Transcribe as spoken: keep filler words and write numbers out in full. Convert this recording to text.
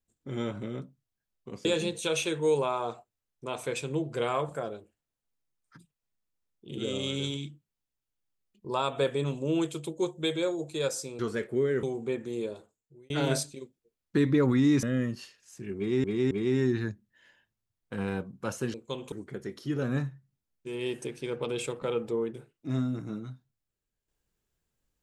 Aham, com E a certeza. gente já chegou lá na festa no Grau, cara, Que da hora. e lá bebendo muito. Tu curte beber o que assim? José Corvo. Tu bebia Ah, uísque? beber uísque, cerveja, é, bastante Quando tu que é tequila, né? Eita, tequila pra deixar o cara doido. Uhum.